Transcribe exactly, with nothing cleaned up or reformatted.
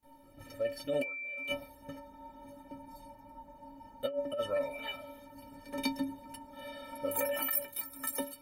I think it's gonna work now. Nope, I was wrong. Okay.